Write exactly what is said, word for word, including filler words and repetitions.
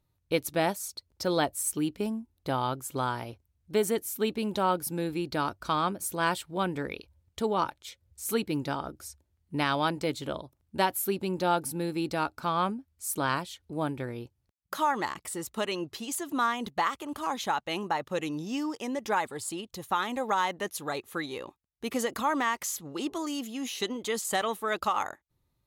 It's best to let sleeping dogs lie. Visit sleepingdogsmovie.com slash Wondery to watch Sleeping Dogs, now on digital. That's sleepingdogsmovie.com slash Wondery. CarMax is putting peace of mind back in car shopping by putting you in the driver's seat to find a ride that's right for you. Because at CarMax, we believe you shouldn't just settle for a car.